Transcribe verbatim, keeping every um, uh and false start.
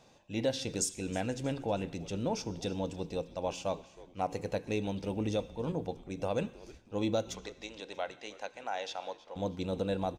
Leadership skill management কোয়ালিটির জন্য সূর্যের মজবুতি অত্যাবশ্যক। না থেকে থাকলে এই মন্ত্রগুলি জপ করুন, উপকৃত হবেন। রবিবার ছুটির দিন, যদি বাড়িতেই থাকেন আয়েশ আমোদ প্রমোদ বিনোদনের মাধ্যমে